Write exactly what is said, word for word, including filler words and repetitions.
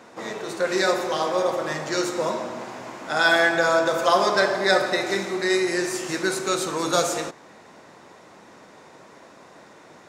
To study a flower of an angiosperm, and uh, the flower that we are taking today is Hibiscus rosa.